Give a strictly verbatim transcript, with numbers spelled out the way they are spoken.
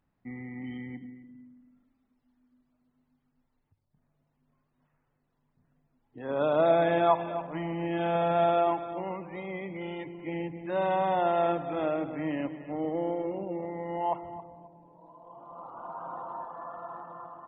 يا يحيى خذ الكتاب بقوة